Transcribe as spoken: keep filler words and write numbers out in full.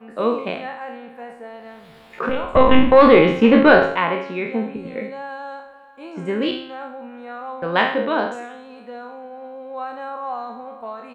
Okay. Click open folder to see the books added to your computer. To delete, select the books